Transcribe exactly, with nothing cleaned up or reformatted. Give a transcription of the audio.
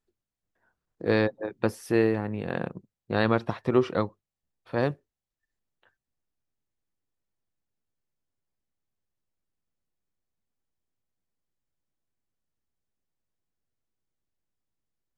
آه، بس يعني آه، يعني ما ارتحتلوش قوي، فاهم.